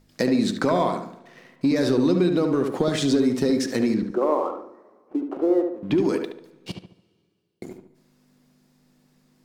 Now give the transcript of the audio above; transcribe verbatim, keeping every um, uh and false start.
and he's gone. He has a limited number of questions that he takes, and he's gone. He can't do it.